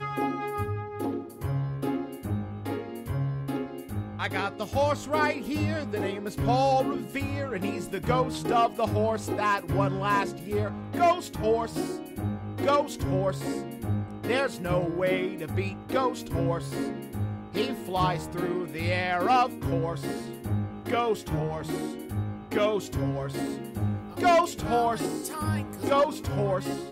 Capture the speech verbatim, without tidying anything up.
I got the horse right here, the name is Paul Revere, and he's the ghost of the horse that won last year. Ghost horse, ghost horse, there's no way to beat ghost horse. He flies through the air, of course. Ghost horse, ghost horse, ghost horse, ghost horse.